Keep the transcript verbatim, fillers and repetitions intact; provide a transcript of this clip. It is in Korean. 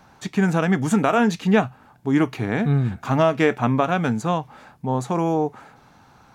지키는 사람이 무슨 나라를 지키냐 뭐 이렇게 음. 강하게 반발하면서 뭐 서로